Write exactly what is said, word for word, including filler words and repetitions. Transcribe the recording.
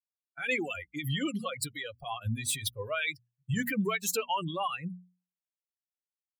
Anyway, if you would like to be a part in this year's parade, you can register online